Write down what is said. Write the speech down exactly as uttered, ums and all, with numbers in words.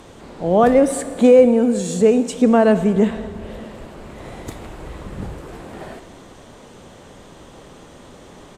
Olha os cânions, gente, que maravilha!